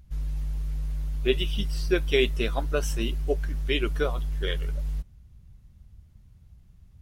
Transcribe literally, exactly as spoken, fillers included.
L'édifice qui a été remplacé occupait le chœur actuel.